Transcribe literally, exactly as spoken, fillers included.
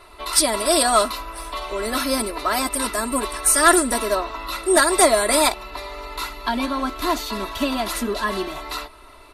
じゃねえよ。俺の部屋にお前宛ての段ボールたくさんあるんだけど。なんだよあれ。あれは私の敬愛するアニメ。